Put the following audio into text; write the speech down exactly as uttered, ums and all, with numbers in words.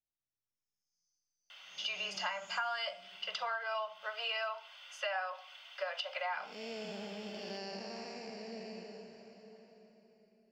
Judy's Time palette tutorial review, so go check it out.